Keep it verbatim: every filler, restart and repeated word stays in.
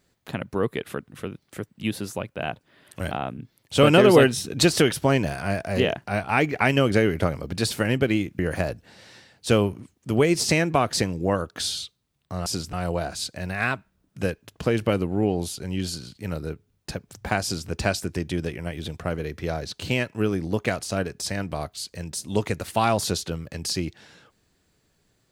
kind of broke it for for, for uses like that. Right. Um, so in other words, like, just to explain that, I I, yeah. I I I know exactly what you're talking about, but just for anybody in your head, so the way sandboxing works on us is iOS, an app that plays by the rules and uses, you know, the t- passes the test that they do that you're not using private A P Is can't really look outside its sandbox and look at the file system and see